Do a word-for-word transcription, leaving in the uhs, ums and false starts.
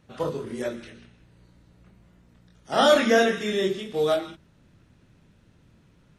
അപ്പുറത്തൊരു റിയാലിറ്റി ഉണ്ട്. ആ റിയാലിറ്റിയിലേക്ക് പോകാൻ